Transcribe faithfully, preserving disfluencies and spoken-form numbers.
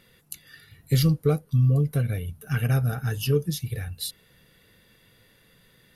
És un plat molt agraït, agrada a joves i grans.